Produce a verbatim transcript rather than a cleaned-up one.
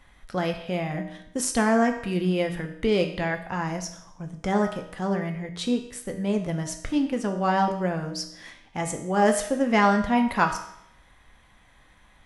Light hair, the star-like beauty of her big dark eyes, or the delicate color in her cheeks that made them as pink as a wild rose, as it was for the Valentine costume.